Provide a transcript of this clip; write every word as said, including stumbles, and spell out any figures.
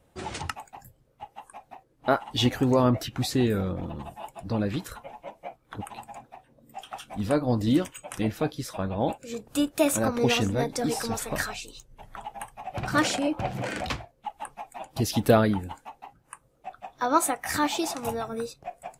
Ah, j'ai cru voir un petit poussé euh, dans la vitre. Donc, il va grandir, et une fois qu'il sera grand, je déteste quand mon ordinateur il commence à cracher. Cracher. Qu'est-ce qui t'arrive? Avant ça crachait sur mon ordi.